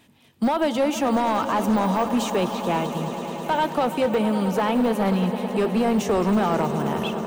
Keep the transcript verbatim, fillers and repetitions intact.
ما به جای شما از ماها پیش فکر کردیم. فقط کافیه بهمون زنگ بزنین یا بیاین شوروم آرا هنر.